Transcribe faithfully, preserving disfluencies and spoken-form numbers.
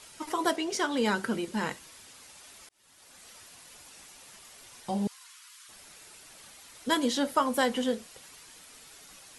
放在冰箱里啊，可丽派。哦，那你是放在就是